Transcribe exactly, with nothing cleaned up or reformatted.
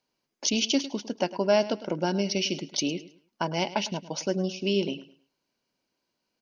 Příště zkuste takovéto problémy řešit dřív, a ne až na poslední chvíli.